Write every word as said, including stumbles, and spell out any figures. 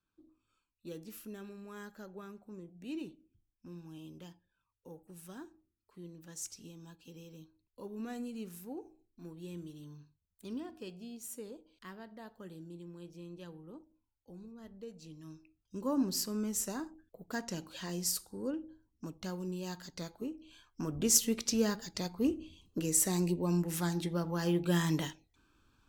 Yagifuna mu mwaka gwa nkumi bbiri mu mwenda okuva ku Yunivasite y'e Makerere. Obumanyirivu mu by'emirimu. Emyaka egiyise abadde akola emirimu egy'enjawulo omubadde gino ng'omusomesa ku Katakwi High School mu ttawuni ya Katakwi mu disitulikiti ya Katakwi ng'esangibwa mu buvanjuba bwa Uganda.